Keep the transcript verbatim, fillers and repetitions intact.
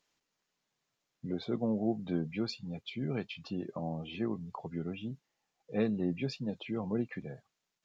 Le second groupe de biosignatures étudié en géomicrobiologie est les biosignatures moléculaires.